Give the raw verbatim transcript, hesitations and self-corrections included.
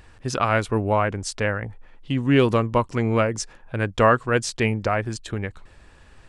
His eyes were wide and staring. He reeled on buckling legs, and a dark red stain dyed his tunic.